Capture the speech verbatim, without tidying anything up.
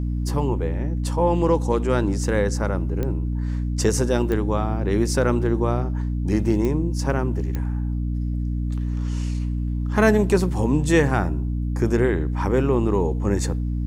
성읍에 처음으로 거주한 이스라엘 사람들은 제사장들과 레위 사람들과 느디님 사람들이라. 하나님께서 범죄한 그들을 바벨론으로 보내셨다.